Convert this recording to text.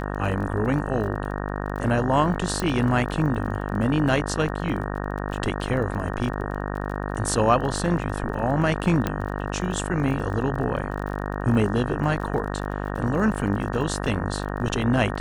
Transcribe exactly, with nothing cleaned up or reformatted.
I am growing old, and I long to see in my kingdom many knights like you to take care of my people. And so I will send you through all my kingdom to choose for me a little boy, who may live at my court and learn from you those things which a knight